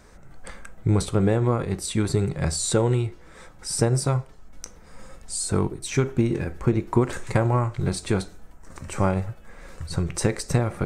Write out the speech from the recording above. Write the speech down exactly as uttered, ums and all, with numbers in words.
You must remember it's using a Sony sensor, so it should be a pretty good camera. Let's just try some text here. For